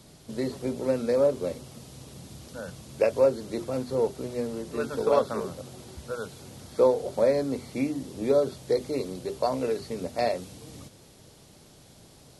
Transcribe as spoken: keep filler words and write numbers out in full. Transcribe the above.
these people are never going. Right. That was a difference of opinion within Subhasana. So when he was taking the Congress in hand,